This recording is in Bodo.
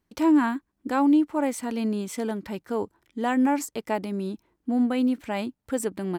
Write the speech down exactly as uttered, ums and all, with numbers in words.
बिथाङा गावनि फरायसालिनि सोलोंथायखौ लार्नार्स एकादेमि, मुम्बाईनिफ्राय फोजोबदोंमोन।